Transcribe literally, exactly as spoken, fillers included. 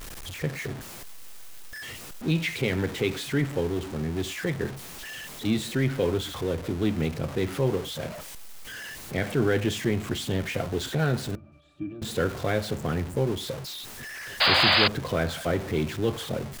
picture. Each camera takes three photos when it is triggered. These three photos collectively make up a photo set. After registering for Snapshot Wisconsin, students start classifying photo sets. This is what the classified page looks like.